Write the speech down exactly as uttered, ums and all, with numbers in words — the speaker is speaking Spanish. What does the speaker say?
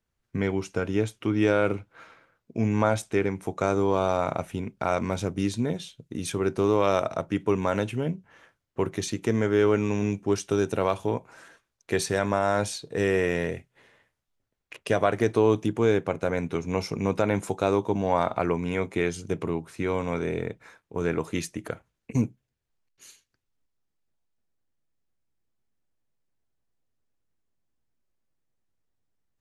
Me gustaría estudiar un máster enfocado a, a fin- a más a business y sobre todo a, a people management, porque sí que me veo en un puesto de trabajo que sea más, eh, que abarque todo tipo de departamentos, no, so- no tan enfocado como a, a lo mío que es de producción o de, o de logística.